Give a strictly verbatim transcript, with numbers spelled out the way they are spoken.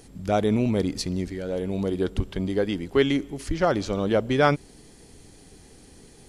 Dare numeri significa dare numeri del tutto indicativi. Quelli ufficiali sono gli abitanti